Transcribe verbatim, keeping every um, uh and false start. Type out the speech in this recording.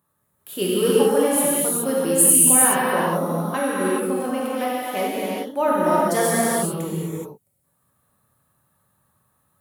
খেলুৱৈসকলে জোখতকৈ বেছি কৰা আক্ৰমণ আৰু ৰুক্ষভাৱে খেলা খেল বৰ লজ্জাজনক কিন্তু